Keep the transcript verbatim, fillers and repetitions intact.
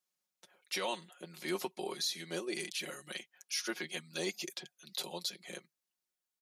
John and the other boys humiliate Jeremy, stripping him naked and taunting him.